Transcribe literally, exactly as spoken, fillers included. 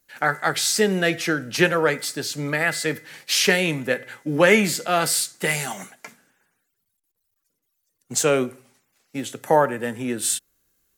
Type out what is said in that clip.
Our, our sin nature generates this massive shame that weighs us down. And so he has departed and he is